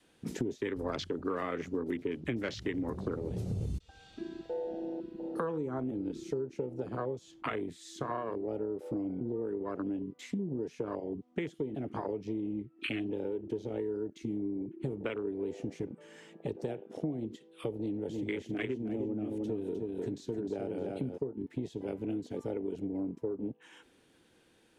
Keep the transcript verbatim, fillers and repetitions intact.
to a State of Alaska garage where we could investigate more clearly. Early on in the search of the house, I saw a letter from Lori Waterman to Rochelle, basically an apology and a desire to have a better relationship. At that point of the investigation, I didn't know enough to, to consider that an important piece of evidence. I thought it was more important